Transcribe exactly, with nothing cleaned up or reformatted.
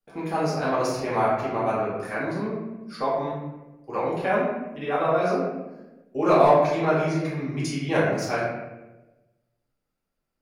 Kann es einmal das Thema Klimawandel bremsen, stoppen oder umkehren, idealerweise, oder auch Klimarisiken mitigieren. Das heißt